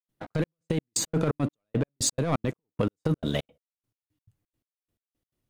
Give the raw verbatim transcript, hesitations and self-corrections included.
ପାଖରେ ବସାଇ ବିଶ୍ୱକର୍ମ ଚଳାଇବା ବିଷୟରେ ଅନେକ ଉପଦେଶ ଦେଲେ।